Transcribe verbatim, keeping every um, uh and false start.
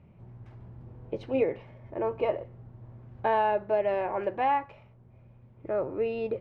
It's weird. I don't get it. Uh, but uh, on the back, you know, read